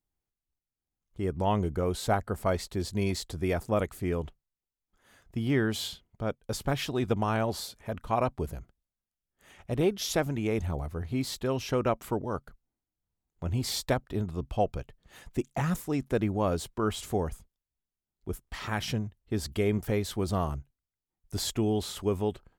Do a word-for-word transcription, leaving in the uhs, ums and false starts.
He had long ago sacrificed his knees to the athletic field. The years, but especially the miles, had caught up with him. At age seventy-eight, however, he still showed up for work. When he stepped into the pulpit, the athlete that he was burst forth. With passion, his game face was on. The stool swiveled,